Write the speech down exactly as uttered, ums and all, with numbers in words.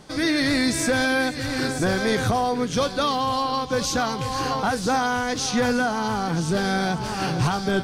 نمیخوام جدا بشم ازش یه لحظه. همه